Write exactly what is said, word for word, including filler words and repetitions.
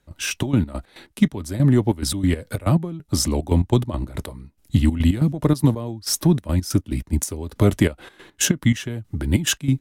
Štolna, ki pod zemljo povezuje Rabelj z Logom pod Mangartom. Julija bo praznoval sto dvajsetletnico odprtja, še piše beneški